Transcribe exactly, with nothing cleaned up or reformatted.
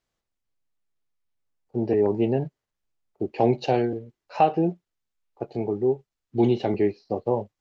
근데 여기는 그 경찰 카드 같은 걸로 문이 잠겨 있어서